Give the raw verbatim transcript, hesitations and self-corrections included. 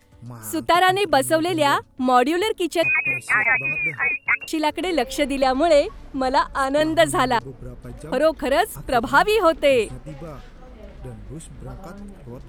सुताराने बसवलेल्या modular kitchen लाकडे लक्ष दिल्यामुळे मला आनंद झाला. खरोखरच प्रभावी होते.